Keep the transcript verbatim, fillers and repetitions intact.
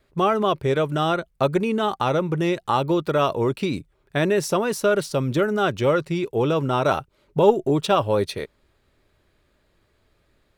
માં ફેરવનાર, અગ્નિના આરંભને આગોતરા ઓળખી, એને સમયસર સમજણના જળથી ઓલવનારા, બહુ ઓછા હોય છે.